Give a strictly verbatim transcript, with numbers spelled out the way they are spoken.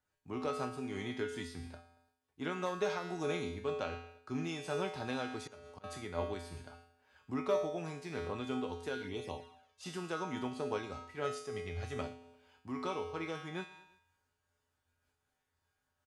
물가 상승 요인이 될 수 있습니다. 이런 가운데 한국은행이 이번 달 금리 인상을 단행할 것이라는 관측이 나오고 있습니다. 물가 고공행진을 어느 정도 억제하기 위해서 시중자금 유동성 관리가 필요한 시점이긴 하지만 물가로 허리가 휘는